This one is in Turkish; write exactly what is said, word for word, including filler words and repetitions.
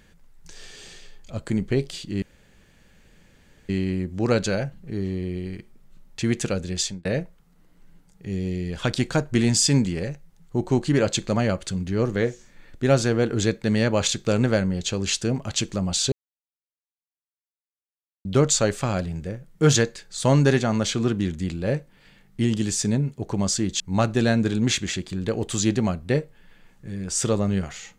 Akın İpek e, e, Buraca e, Twitter adresinde e, hakikat bilinsin diye hukuki bir açıklama yaptım diyor ve biraz evvel özetlemeye, başlıklarını vermeye çalıştığım açıklaması dört sayfa halinde özet, son derece anlaşılır bir dille ilgilisinin okuması için maddelendirilmiş bir şekilde otuz yedi madde e, sıralanıyor.